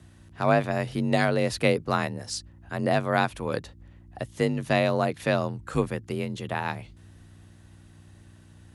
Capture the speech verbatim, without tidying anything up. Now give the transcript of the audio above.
However, he narrowly escaped blindness, and ever afterward, a thin veil-like film covered the injured eye.